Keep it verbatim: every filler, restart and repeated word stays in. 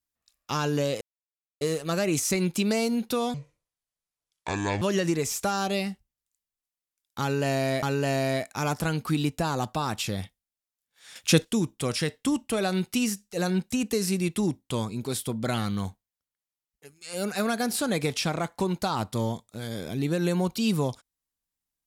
al eh, magari sentimento, alla voglia di restare, al, al, alla tranquillità, alla pace. C'è tutto, c'è tutto e l'anti- l'antitesi di tutto in questo brano. È una canzone che ci ha raccontato eh, a livello emotivo